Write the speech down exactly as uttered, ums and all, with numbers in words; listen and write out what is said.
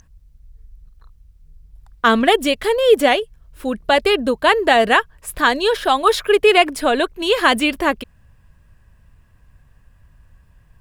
আমরা যেখানেই যাই, ফুটপাতের দোকানদাররা স্থানীয় সংস্কৃতির এক ঝলক নিয়ে হাজির থাকে।